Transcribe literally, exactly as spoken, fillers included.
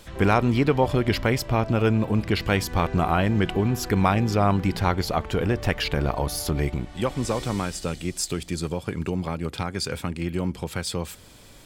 Wir laden jede Woche Gesprächspartnerinnen und Gesprächspartner ein, mit uns gemeinsam die tagesaktuelle Textstelle auszulegen. Jochen Sautermeister geht's durch diese Woche im Domradio Tagesevangelium. Professor